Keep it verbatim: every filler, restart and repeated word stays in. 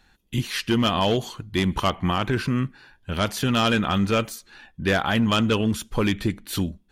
Ich stimme auch dem pragmatischen, rationalen Ansatz der Einwanderungspolitik zu.